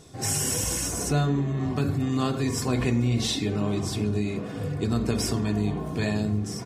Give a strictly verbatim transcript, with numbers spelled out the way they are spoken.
Some, but not, it's like a niche, you know, it's really, you don't have so many bands.